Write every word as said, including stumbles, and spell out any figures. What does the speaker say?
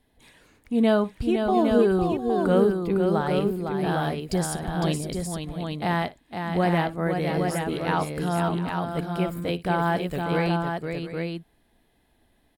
You know, people, you know, who people go through life, life uh, disappointed, uh, disappointed at, at whatever it is, whatever the outcome, outcome, the gift they got, the grade, the grade,